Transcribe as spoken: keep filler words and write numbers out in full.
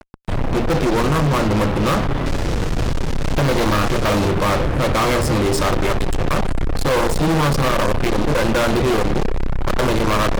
முப்பத்தி ஒன்னாம் ஆண்டு மட்டும்தான் சட்டமன்ற மாநாட்டில் கலந்துருப்பார் காங்கிரசினுடைய சார்பில் அப்படின்னு சொன்னார். ஸோ சீனிவாசனார் அவர்கள் வந்து ரெண்டு ஆண்டுகள் வந்து சட்டமன்ற மாநாட்டில்